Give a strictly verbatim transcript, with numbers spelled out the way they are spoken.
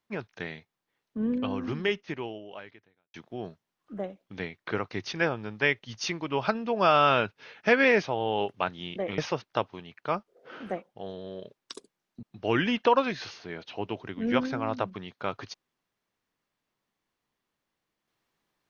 학년 때 어, 음, 룸메이트로 알게 돼가지고 네, 네, 그렇게 친해졌는데 이 친구도 한동안 해외에서 많이 네, 했었다 보니까 네. 어, 멀리 떨어져 있었어요. 저도 그리고 유학생활 하다 음, 보니까 그